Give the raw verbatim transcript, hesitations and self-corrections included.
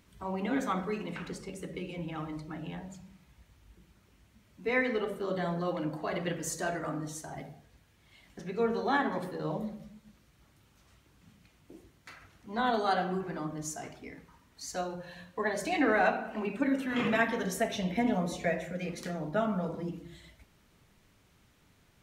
Oh, we notice I'm breathing if he just takes a big inhale into my hands. Very little fill down low and quite a bit of a stutter on this side. As we go to the lateral fill, not a lot of movement on this side here. So we're going to stand her up and we put her through macula dissection pendulum stretch for the external abdominal oblique.